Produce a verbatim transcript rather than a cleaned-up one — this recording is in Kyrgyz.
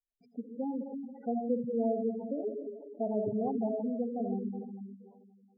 Кыттай концептуалдыктын тарабынан басым жасалган.